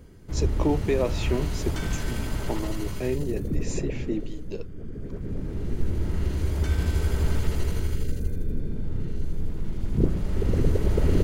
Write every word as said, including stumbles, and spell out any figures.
Cette coopération s'est poursuivie pendant le règne des Séfévides.